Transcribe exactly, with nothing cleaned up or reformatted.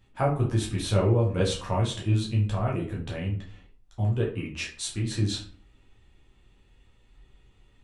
How could this be so unless Christ is entirely contained under each species?